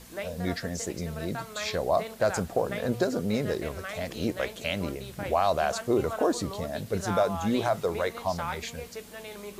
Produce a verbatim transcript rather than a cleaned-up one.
uh, nutrients that you need show up. That's important. And it doesn't mean that you can't eat like candy and wild ass food. Of course you can, but it's about, do you have the right combination of